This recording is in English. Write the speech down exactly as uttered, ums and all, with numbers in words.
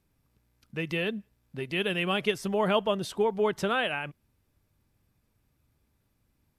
They did. They did, and they might get some more help on the scoreboard tonight. I'm